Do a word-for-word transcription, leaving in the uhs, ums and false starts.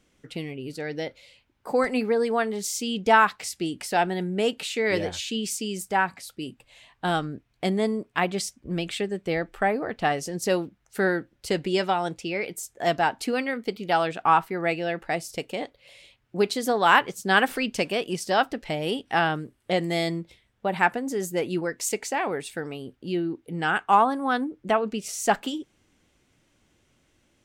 opportunities, or that Courtney really wanted to see Doc speak, so I'm going to make sure yeah. that she sees Doc speak. Um, and then I just make sure that they're prioritized. And so for to be a volunteer, it's about two hundred fifty dollars off your regular price ticket, which is a lot. It's not a free ticket. You still have to pay. Um, and then what happens is that you work six hours for me. You not all in one. That would be sucky.